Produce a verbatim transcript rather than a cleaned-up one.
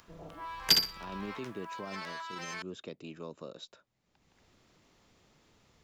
I am meeting Dejuan at Saint Andrew's Cathedral first.